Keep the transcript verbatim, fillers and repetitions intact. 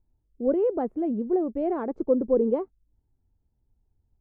ஒரே பஸ்ல இவ்வளவு பேரை அடைச்சு கொண்டு போறீங்க.